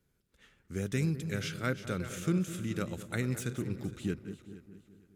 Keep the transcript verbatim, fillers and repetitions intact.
Wer denkt, er schreibt dann fünf Lieder auf einen Zettel und kopiert